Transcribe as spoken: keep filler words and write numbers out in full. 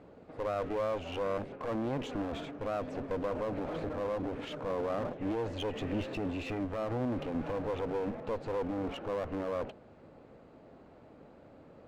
sprawia, że konieczność pracy pedagogów, psychologów w szkołach jest rzeczywiście dzisiaj warunkiem tego, żeby to, co robimy w szkołach, miało